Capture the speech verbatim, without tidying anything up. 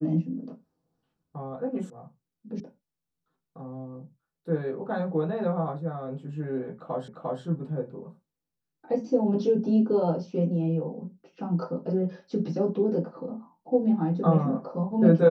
门什么的。啊，那你说不是。啊，对，我感觉国内的话，好像就是考试考试不太多。而且我们只有第一个学年有上课，呃，就是就比较多的课，后面好像就没什么嗯，课，后面主对对，